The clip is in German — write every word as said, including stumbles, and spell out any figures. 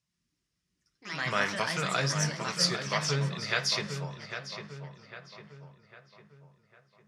Mein Waffeleisen produziert Waffeln in Herzchenform.